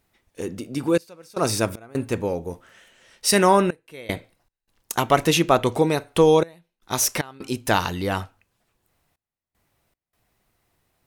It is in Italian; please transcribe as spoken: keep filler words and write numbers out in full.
Eh, di, di questa persona si sa veramente poco, se non che ha partecipato come attore a Scam Italia.